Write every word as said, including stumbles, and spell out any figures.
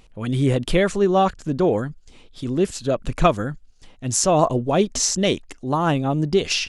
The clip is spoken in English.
When he had carefully locked the door, he lifted up the cover and saw a white snake lying on the dish.